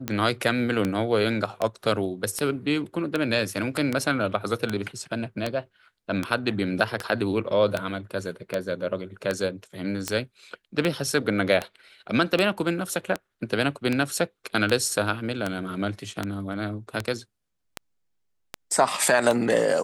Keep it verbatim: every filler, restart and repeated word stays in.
إن هو يكمّل وإن هو ينجح أكتر وبس بيكون قدّام الناس، يعني ممكن مثلًا اللحظات اللي بتحس فيها إنك ناجح لمّا حد بيمدحك، حد بيقول آه ده عمل كذا، ده كذا، ده راجل كذا، أنت فاهمني إزاي؟ ده بيحسّسك بالنجاح، أمّا أنت بينك وبين نَفْسك لأ، أنت بينك وبين نَفْسك أنا لسه هاعمل، أنا ما عملتش، أنا وأنا وهكذا. صح فعلا.